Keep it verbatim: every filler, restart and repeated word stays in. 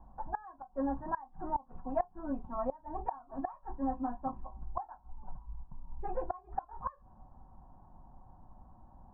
Знаю, как ты нажимаешь кнопочку, я слышала, я замечала. Знаешь, как ты нажимаешь кнопочку? Вот так. Чуть-чуть